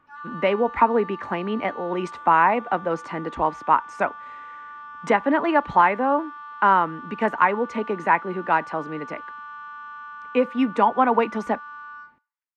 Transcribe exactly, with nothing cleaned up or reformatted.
they will probably be claiming at least five of those ten to twelve spots. So definitely apply though, um, because I will take exactly who God tells me to take. If you don't want to wait till September,